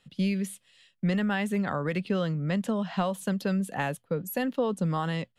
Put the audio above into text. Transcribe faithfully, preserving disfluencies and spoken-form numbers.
abuse, minimizing or ridiculing mental health symptoms as, quote, sinful, demonic,